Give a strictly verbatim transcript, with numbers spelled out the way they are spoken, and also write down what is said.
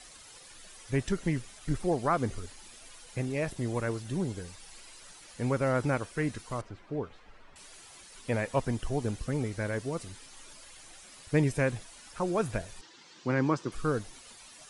They took me before Robin Hood, and he asked me what I was doing there, and whether I was not afraid to cross his forest. And I up and told him plainly that I wasn't. Then he said, "How was that?" When I must have heard